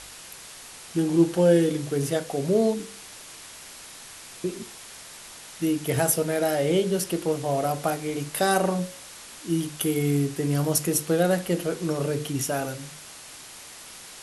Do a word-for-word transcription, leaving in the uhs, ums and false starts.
de un grupo de delincuencia común, y que esa zona era de ellos, que por favor apague el carro y que teníamos que esperar a que re- nos requisaran.